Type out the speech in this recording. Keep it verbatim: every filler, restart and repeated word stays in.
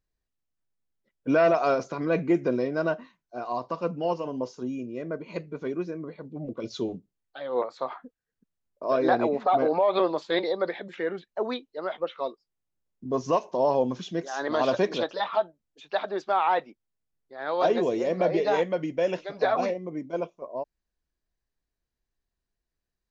لا لا، استحملك جدا، لان انا اعتقد معظم المصريين يا اما بيحب فيروز يا اما بيحب ام كلثوم. ايوه صح. اه لا يعني وفع... ما... ومعظم المصريين يا اما بيحب فيروز قوي يا ما يحبش خالص. بالظبط اه، هو ما فيش ميكس يعني مش على مش فكره. هتلاقي حد مش هتلاقي حد بيسمعها عادي. يعني هو الناس ايوه، يا يا اما اما بي... ايه يا ده، اما بيبالغ دي في جامده حبها يا قوي. اما بيبالغ في اه